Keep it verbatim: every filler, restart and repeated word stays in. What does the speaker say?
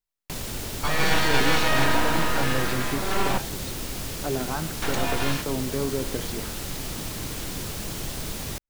amb els antics classos, al·legant que representa un déu de Tessià.